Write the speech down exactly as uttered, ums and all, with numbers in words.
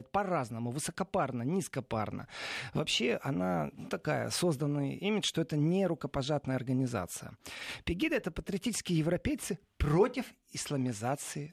по-разному, высокопарно, низкопарно. Вообще она такая, созданный имидж, что это не рукопожатная организация. Пегида — это патриотические европейцы против исламизации